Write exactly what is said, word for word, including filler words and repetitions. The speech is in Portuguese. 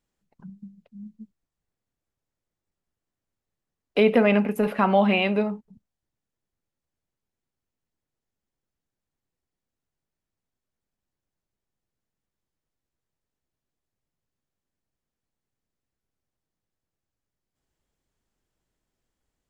E também não precisa ficar morrendo.